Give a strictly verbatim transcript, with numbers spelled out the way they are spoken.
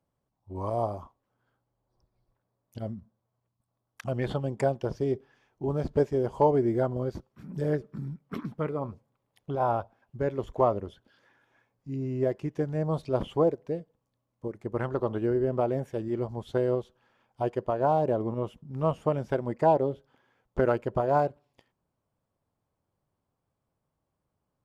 Wow. A, a mí eso me encanta, sí. Una especie de hobby, digamos, es, es, perdón, la, ver los cuadros. Y aquí tenemos la suerte, porque por ejemplo cuando yo vivía en Valencia, allí los museos hay que pagar, y algunos no suelen ser muy caros, pero hay que pagar.